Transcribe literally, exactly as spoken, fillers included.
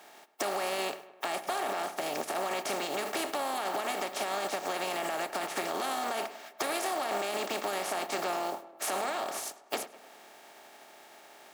the way I thought about things. I wanted to meet new people. I wanted the challenge of living in another country alone. Like, the reason why many people decide to go somewhere else